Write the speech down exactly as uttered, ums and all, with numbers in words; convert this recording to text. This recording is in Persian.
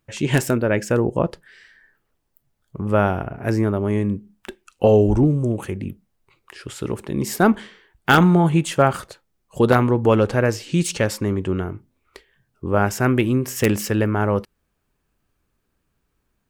هستم در اکثر اوقات و از این آدمای آروم و خیلی شسته رفته نیستم، اما هیچ وقت خودم رو بالاتر از هیچ کس نمیدونم و اصلا به این سلسله مراتب